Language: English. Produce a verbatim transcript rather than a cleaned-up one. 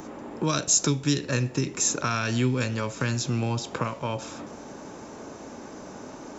What stupid antics are you and your friends most proud of?